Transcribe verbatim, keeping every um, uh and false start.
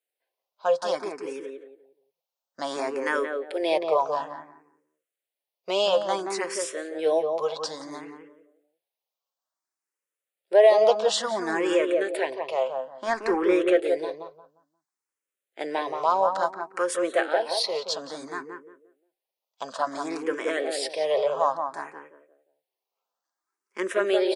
Har ett eget liv. Med egna upp- och nedgångar. Med egna intressen, jobb och rutiner. Varenda person har egna tankar, helt olika dina. En mamma och pappa som inte alls ser ut som dina. En familj de älskar eller hatar. En familj